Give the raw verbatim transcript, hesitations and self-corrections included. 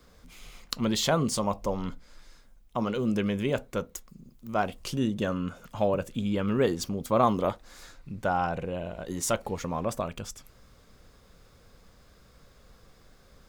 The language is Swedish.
Men det känns som att de ja, men undermedvetet verkligen har ett E M-race mot varandra där Isak går som allra starkast.